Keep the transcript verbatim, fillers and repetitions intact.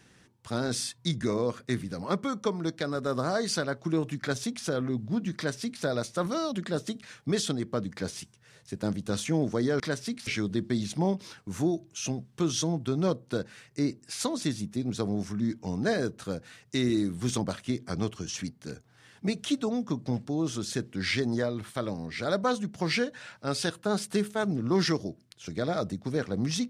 Prince Igor, évidemment. Un peu comme le Canada Dry, ça a la couleur du classique, ça a le goût du classique, ça a la saveur du classique, mais ce n'est pas du classique. Cette invitation au voyage classique chez Au Dépaysement vaut son pesant de notes. Et sans hésiter, nous avons voulu en être et vous embarquer à notre suite. Mais qui donc compose cette géniale phalange ? À la base du projet, un certain Stéphane Logereau. Ce gars-là a découvert la musique